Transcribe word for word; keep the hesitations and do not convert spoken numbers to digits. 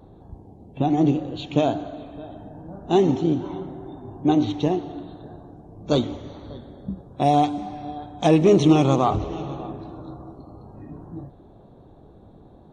كان عندك إشكال أنت ما عندك إشكال. طيب آه البنت من الرضاعة